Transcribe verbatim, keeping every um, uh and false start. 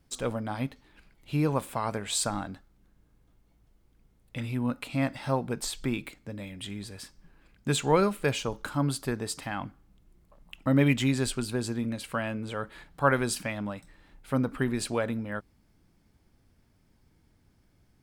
overnight, heal a father's son. And he can't help but speak the name Jesus. This royal official comes to this town, or maybe Jesus was visiting his friends or part of his family from the previous wedding miracle.